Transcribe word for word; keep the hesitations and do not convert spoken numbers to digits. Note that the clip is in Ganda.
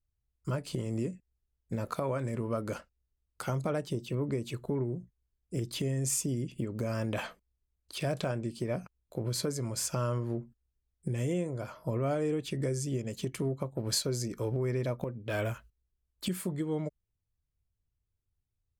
Makindye, Nakawa ne Rubaga. Kampala kye kibuga ekikulu eky'ensi Uganda. Kyatandikira ku busozi musanvu naye nga olwaleero kigaziye ne kituuka ku busozi obuwererako ddala. Kifugibwa